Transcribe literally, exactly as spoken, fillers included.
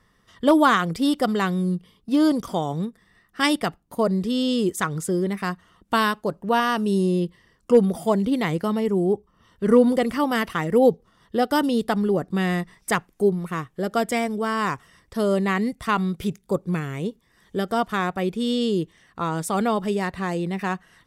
ระหว่างที่กำลังยื่นของให้กับคนที่สั่งซื้อนะคะปรากฏว่ามีกลุ่มคนที่ไหนก็ไม่รู้รุมกันเข้ามาถ่ายรูปแล้วก็มีตำรวจมาจับกุมค่ะแล้วก็แจ้งว่าเธอนั้นทำผิดกฎหมายแล้วก็พาไปที่สน.พญาไทนะคะ